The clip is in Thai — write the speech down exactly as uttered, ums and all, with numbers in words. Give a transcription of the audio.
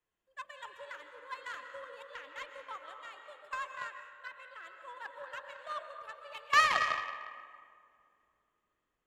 ต้องไปลงชื่อหลานกูด้วยล่ะกูเลี้ยงหลานได้กูบอกแล้วไงกูคลอดมามาเป็นหลานกูแบบกูรับเป็นลูกกูทำก็ยังได้